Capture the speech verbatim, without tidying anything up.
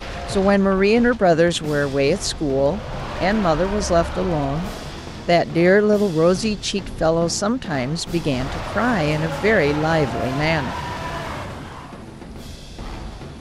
So when Marie and her brothers were away at school and Mother was left alone, that dear little rosy-cheeked fellow sometimes began to cry in a very lively manner.